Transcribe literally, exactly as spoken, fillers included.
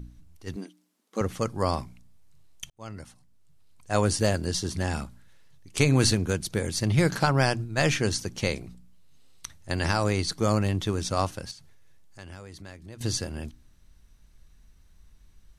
Didn't put a foot wrong. Wonderful. That was then. This is now. The king was in good spirits. And here Conrad measures the king and how he's grown into his office and how he's magnificent and